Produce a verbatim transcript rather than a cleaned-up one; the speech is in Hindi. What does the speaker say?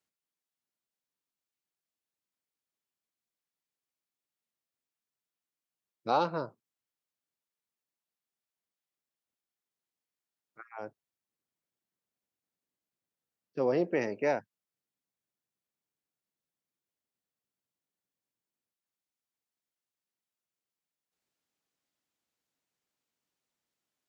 हाँ, हाँ। हाँ, तो वहीं पे है क्या?